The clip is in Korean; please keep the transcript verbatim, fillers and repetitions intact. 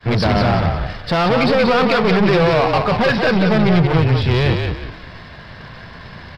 입니다. 자, 호기심에서 함께하고 있는데요. 아까 팔삼이사님이 보내주신